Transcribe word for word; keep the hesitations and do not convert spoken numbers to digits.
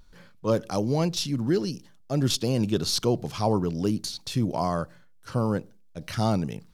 But I want you to really understand and get a scope of how it relates to our current economy.